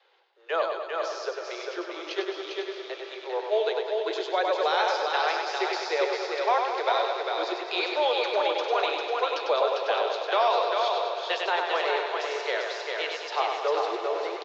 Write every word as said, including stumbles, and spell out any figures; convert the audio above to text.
No, no, this is a major beach and people are holding, which is why the last nine six sale we were talking about was in April of twenty twenty for twelve thousand dollars. This nine point eight is scarce. It's tough. Those who